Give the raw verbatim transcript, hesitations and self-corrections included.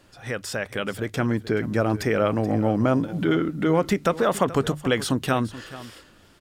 helt säkrade, för det kan vi inte garantera någon gång. Men du, du har tittat i alla fall på ett upplägg som kan